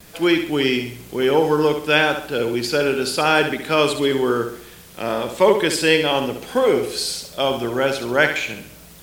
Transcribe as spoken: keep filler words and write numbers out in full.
week we we overlooked that. Uh, we set it aside because we were uh, focusing on the proofs of the resurrection.